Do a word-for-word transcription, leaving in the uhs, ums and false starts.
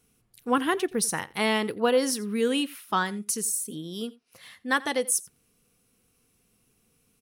one hundred percent. And what is really fun to see, not that it's